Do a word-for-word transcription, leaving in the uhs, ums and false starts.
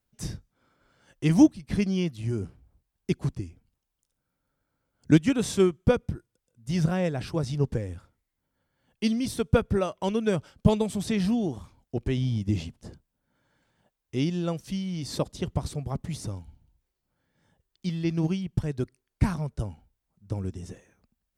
Et vous qui craignez Dieu, écoutez. Le Dieu de ce peuple d'Israël a choisi nos pères. Il mit ce peuple en honneur pendant son séjour au pays d'Égypte. Et il l'en fit sortir par son bras puissant. Il les nourrit près de quarante ans dans le désert.